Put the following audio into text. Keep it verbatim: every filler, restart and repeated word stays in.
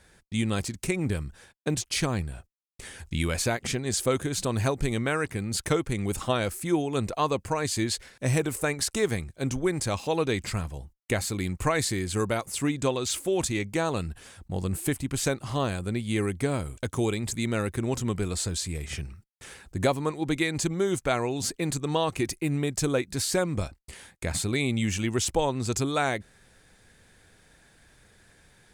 the United Kingdom, and China. The U S action is focused on helping Americans coping with higher fuel and other prices ahead of Thanksgiving and winter holiday travel. Gasoline prices are about three dollars and forty cents a gallon, more than fifty percent higher than a year ago, according to the American Automobile Association. The government will begin to move barrels into the market in mid to late December. Gasoline usually responds at a lag.